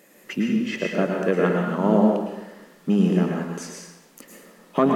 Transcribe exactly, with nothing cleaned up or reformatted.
پیش قد رعناء می رمد.